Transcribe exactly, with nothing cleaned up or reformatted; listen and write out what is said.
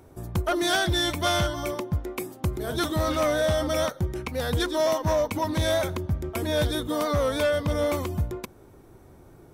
Me any bam, me a jigolo yamra, me a jibo for me, me a jigolo yamro.